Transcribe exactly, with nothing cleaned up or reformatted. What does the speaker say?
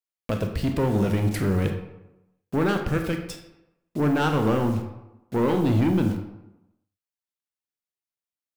but the people living through it. We're not perfect. We're not alone. We're only human.